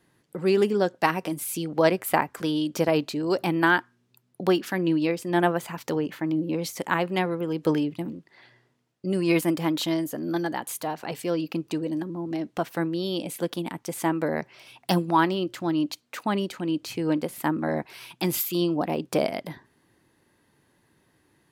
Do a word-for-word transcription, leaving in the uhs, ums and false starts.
really look back and see what exactly did I do, and not wait for New Year's. None of us have to wait for New Year's. I've never really believed in New Year's intentions and none of that stuff. I feel you can do it in the moment. But for me, it's looking at December and wanting twenty twenty-two in December and seeing what I did.